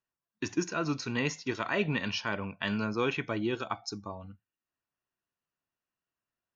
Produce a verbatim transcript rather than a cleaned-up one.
Es ist also zunächst ihre eigene Entscheidung, eine solche Barriere abzubauen.